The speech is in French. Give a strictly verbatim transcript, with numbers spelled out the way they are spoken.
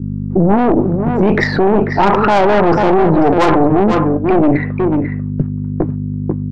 Wu Zixu à travers le service du roi de Wu, élu.